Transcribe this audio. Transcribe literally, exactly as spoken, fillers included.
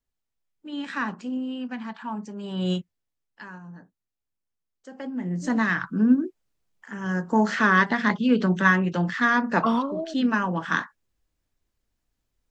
มีค่ะที่บรรทัดทองจะมีอ่าจะเป็นเหมือนสนามอ่าโกคาร์ทนะคะที่อยู่ตรงกลางอยู่ตรงข้ามกับอ๋อคุกกี้เมาอะค่ะ